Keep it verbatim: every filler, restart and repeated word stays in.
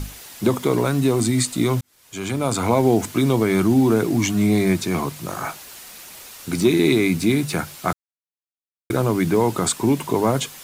Doktor Lendl zistil, že žena s hlavou v plynovej rúre už nie je tehotná. Kde je jej dieťa a Iranovi dôkaz Krutkovač